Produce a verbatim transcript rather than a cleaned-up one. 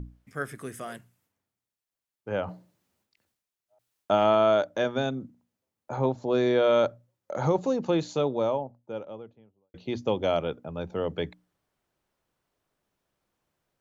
Perfectly fine. Yeah. Uh, and then hopefully, uh, hopefully he plays so well that other teams are like, he still got it, and they throw a big.